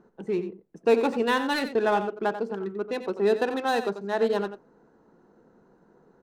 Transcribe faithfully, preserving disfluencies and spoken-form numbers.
Así, estoy cocinando y estoy lavando platos al mismo tiempo. O sea, yo termino de cocinar y ya no